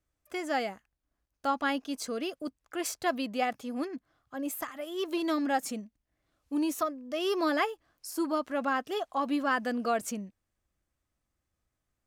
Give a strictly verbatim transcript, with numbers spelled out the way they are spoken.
त्यजया, तपाईँकी छोरी उत्कृष्ट विद्यार्थी हुन् अनि साह्रै विनम्र छिन्। उनी सधैँ मलाई शुभ प्रभातले अभिवादन गर्छिन्।